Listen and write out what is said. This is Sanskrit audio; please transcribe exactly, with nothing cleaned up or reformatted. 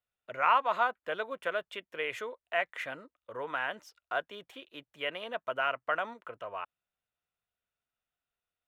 रावः तेलुगुचलच्चित्रेषु एक्शन्, रोम्यान्स्, अतिथि इत्यनेन पदार्पणं कृतवान्।